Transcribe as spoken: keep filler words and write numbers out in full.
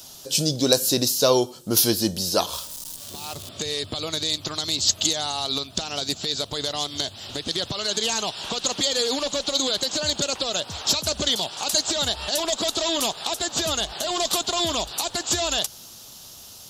La tunique de la Seleção me faisait bizarre. Parte il pallone dentro, una mischia, allontana la difesa, poi Veron mette via il pallone Adriano, contropiede, uno contro due, attenzione all'imperatore, salta il primo, attenzione, è uno contro uno, attenzione, è uno contro uno, attenzione!